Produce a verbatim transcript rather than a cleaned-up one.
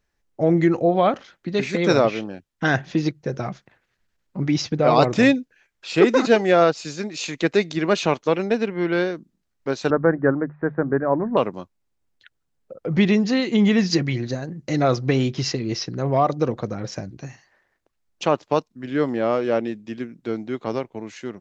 on gün o var. Bir de Fizik şey var tedavi işte. mi? Ha, fizik tedavi. Bir ismi E, daha vardı onun. Atin, şey diyeceğim ya, sizin şirkete girme şartları nedir böyle? Mesela ben gelmek istersem beni alırlar mı? Birinci İngilizce bileceksin. En az B iki seviyesinde. Vardır o kadar sende. Çat pat biliyorum ya, yani dilim döndüğü kadar konuşuyorum.